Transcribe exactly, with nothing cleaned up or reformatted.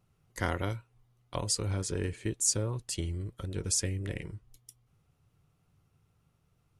Kara also has a futsal team under the same name.